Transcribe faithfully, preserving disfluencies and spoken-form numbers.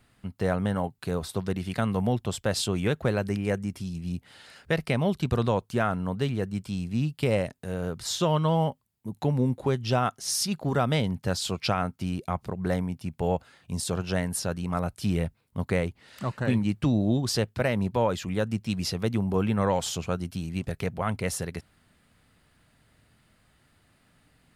almeno che sto verificando molto spesso io, è quella degli additivi, perché molti prodotti hanno degli additivi che eh, sono comunque già sicuramente associati a problemi tipo insorgenza di malattie, ok? Okay. Quindi tu, se premi poi sugli additivi, se vedi un bollino rosso su additivi, perché può anche essere che